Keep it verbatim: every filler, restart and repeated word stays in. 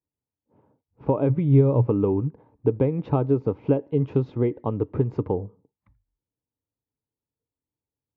For every year of a loan, the bank charges a flat interest rate on the principal.